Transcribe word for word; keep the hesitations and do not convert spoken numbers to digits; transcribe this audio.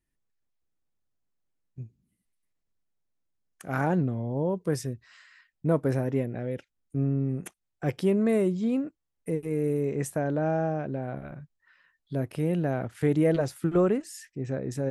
Ah, no, pues eh, no, pues Adrián, a ver, mm, aquí en Medellín eh, está la, la, la que, la Feria de las Flores, que esa, esa